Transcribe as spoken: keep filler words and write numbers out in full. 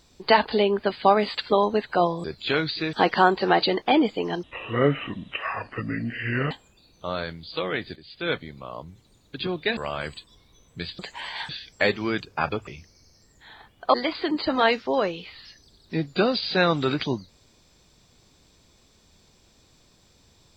dappling the forest floor with gold. Sir Joseph. I can't imagine anything unpleasant happening here. I'm sorry to disturb you, ma'am, but your guest arrived. Mister Edward Abercrombie. Oh, listen to my voice. It does sound a little